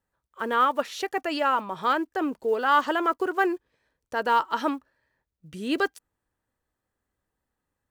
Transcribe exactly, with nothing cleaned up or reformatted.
अनावश्यकतया महान्तं कोलाहलम् अकुर्वन् तदा अहं बीभत्सम्।